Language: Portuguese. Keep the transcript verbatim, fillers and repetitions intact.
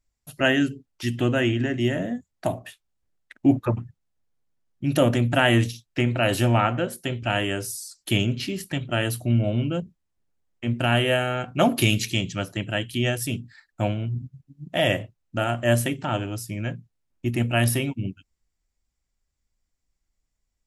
As praias de toda a ilha ali é top. O campo. Então, tem praias, tem praias geladas, tem praias quentes, tem praias com onda, tem praia, não quente, quente, mas tem praia que é assim, então, é, dá, é aceitável, assim, né? E tem praia sem onda.